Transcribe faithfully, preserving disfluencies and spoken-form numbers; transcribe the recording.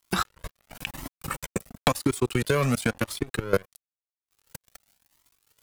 Parce que sur Twitter, je me suis aperçu que